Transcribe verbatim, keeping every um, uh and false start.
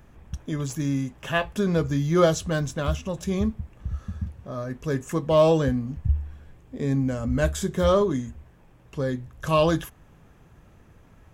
He was the captain of the U S men's national team. Uh, he played football in in uh, Mexico. He played college